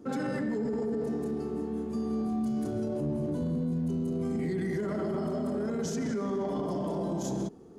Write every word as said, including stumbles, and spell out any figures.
Il y a un silence